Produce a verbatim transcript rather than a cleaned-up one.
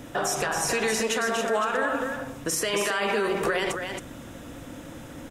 Scott Souter's in charge of water, the same guy who granted